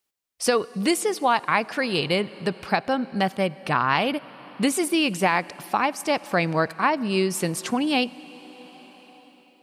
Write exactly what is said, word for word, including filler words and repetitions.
So this is why I created the Prep-A Method Guide. This is the exact five-step framework I've used since twenty eighteen.